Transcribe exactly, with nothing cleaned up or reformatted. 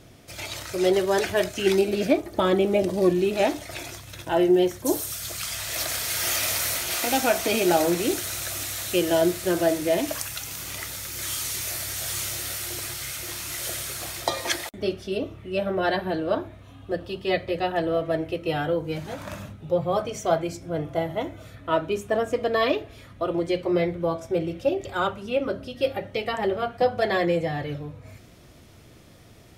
तो मैंने one third चीनी ली है, पानी में घोल ली है। अभी मैं इसको फटाफट से हिलाऊंगी कि लम्स ना बन जाए। देखिए ये हमारा हलवा, मक्की के आटे का हलवा बन के तैयार हो गया है। बहुत ही स्वादिष्ट बनता है। आप भी इस तरह से बनाएं और मुझे कमेंट बॉक्स में लिखें कि आप ये मक्की के आटे का हलवा कब बनाने जा रहे हो।